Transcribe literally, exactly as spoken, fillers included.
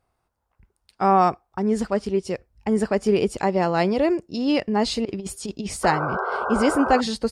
э, они захватили эти, они захватили эти авиалайнеры и начали вести их сами. Известно также, что